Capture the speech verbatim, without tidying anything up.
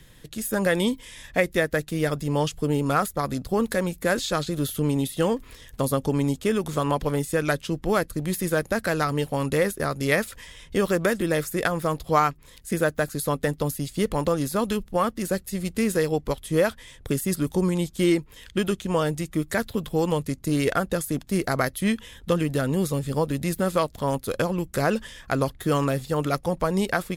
Kisangani a été attaqué hier dimanche premier mars par des drones kamikazes chargés de sous-munitions. Dans un communiqué, le gouvernement provincial de la Tchopo attribue ces attaques à l'armée rwandaise R D F et aux rebelles de l'A F C M vingt-trois. Ces attaques se sont intensifiées pendant les heures de pointe des activités aéroportuaires, précise le communiqué. Le document indique que quatre drones ont été interceptés et abattus, dans le dernier aux environs de dix-neuf heures trente heure locale, alors qu'un avion de la compagnie Afrique